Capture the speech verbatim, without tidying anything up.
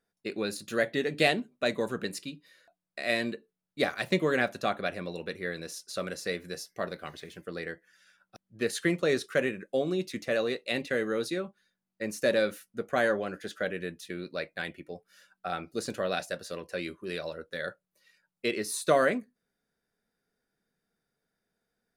It was directed again by Gore Verbinski. And yeah, I think we're going to have to talk about him a little bit here in this. So I'm going to save this part of the conversation for later. Uh, the screenplay is credited only to Ted Elliott and Terry Rossio instead of the prior one, which was credited to like nine people. Um, listen to our last episode. I'll tell you who they all are there. It is starring